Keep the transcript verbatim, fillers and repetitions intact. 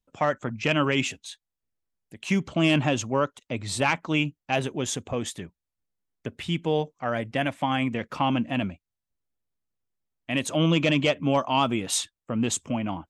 apart for generations. The Q plan has worked exactly as it was supposed to. The people are identifying their common enemy. And it's only going to get more obvious from this point on.